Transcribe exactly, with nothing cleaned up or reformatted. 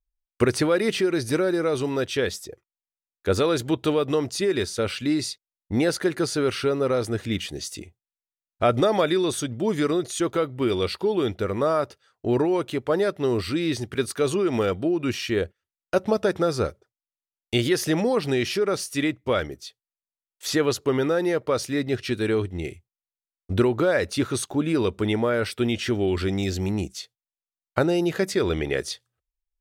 Противоречия раздирали разум на части. Казалось, будто в одном теле сошлись несколько совершенно разных личностей. Одна молила судьбу вернуть все как было: школу-интернат, уроки, понятную жизнь, предсказуемое будущее, отмотать назад. И если можно, еще раз стереть память. Все воспоминания последних четырех дней. Другая тихо скулила, понимая, что ничего уже не изменить. Она и не хотела менять.